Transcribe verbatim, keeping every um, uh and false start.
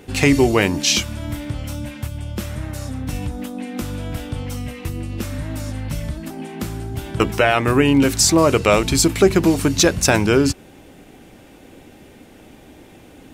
cable winch, the Bear Marine Lift slider boat is applicable for jet tenders